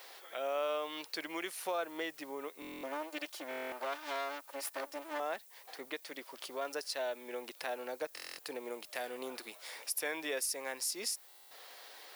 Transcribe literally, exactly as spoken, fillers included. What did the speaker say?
Um, turi muri foire made Marandiri Kibunga ku Stade Intwari, twebwe turi ku kibanza cya mirongo itanu na gatatu na mirongo itanu n'indwi, stand ya cinquante-six